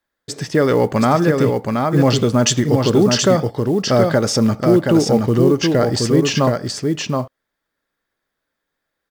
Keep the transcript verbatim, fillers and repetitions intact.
Ste htjeli ovo ponavljati, ovo ponavljati možete označiti oko, možete ručka, označiti oko ručka, kada sam na putu, kada sam oko doručka i slično. I slično.